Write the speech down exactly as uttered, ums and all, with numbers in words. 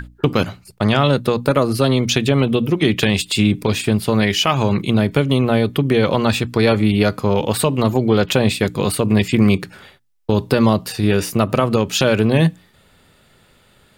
Super, wspaniale. To teraz zanim przejdziemy do drugiej części poświęconej szachom i najpewniej na YouTubie ona się pojawi jako osobna w ogóle część, jako osobny filmik, bo temat jest naprawdę obszerny.